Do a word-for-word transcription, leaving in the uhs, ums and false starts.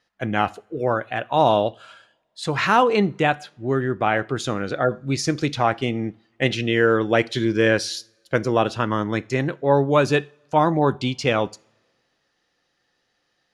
enough or at all. So how in depth were your buyer personas? Are we simply talking engineer, like to do this, spends a lot of time on LinkedIn, or was it far more detailed?